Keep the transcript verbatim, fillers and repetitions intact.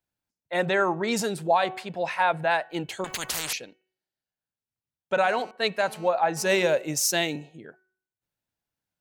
And there are reasons why people have that interpretation. But I don't think that's what Isaiah is saying here.